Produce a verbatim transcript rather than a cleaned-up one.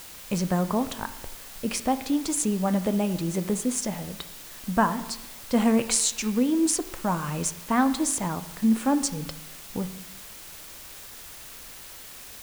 Isabel got up, expecting to see one of the ladies of the sisterhood, but, to her extreme surprise, found herself confronted with